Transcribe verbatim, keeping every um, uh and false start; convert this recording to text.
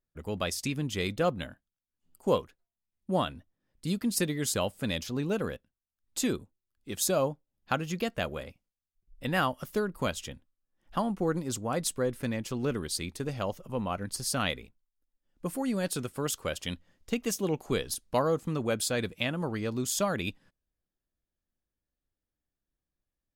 Article by Stephen J. Dubner. Quote, one. Do you consider yourself financially literate? two. If so, how did you get that way? And now, a third question. How important is widespread financial literacy to the health of a modern society? Before you answer the first question, take this little quiz borrowed from the website of Anna Maria Lusardi,